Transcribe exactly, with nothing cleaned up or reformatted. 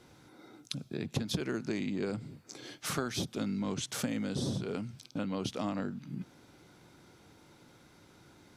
considered the uh, first and most famous uh, and most honored